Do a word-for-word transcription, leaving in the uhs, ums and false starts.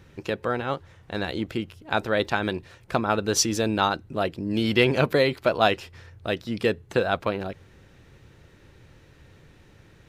get burnout, and that you peak at the right time and come out of the season not like needing a break, but like like you get to that point, you're like,